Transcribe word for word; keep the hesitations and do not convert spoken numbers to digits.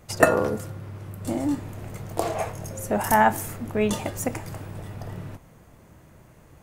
Vegetables. Yeah. So half green capsicum.